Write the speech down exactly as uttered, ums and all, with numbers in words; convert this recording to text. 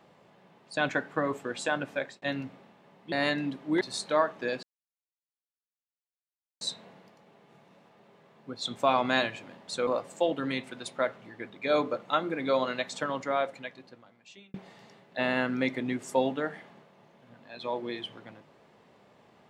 Soundtrack Pro for sound effects, and and we're to start this with some file management. So a folder made for this project, you're good to go, but I'm going to go on an external drive connected to my machine and make a new folder. And as always, we're going to